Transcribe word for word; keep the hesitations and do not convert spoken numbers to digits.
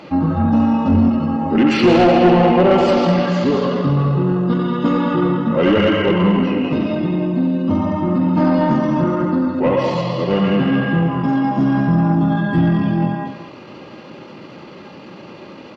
Пришел он проститься, а я не подумал посторониться.